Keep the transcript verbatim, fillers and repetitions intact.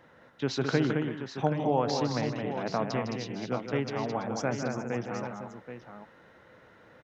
就是可以通过新媒体来到建立起一个非常完善甚至非常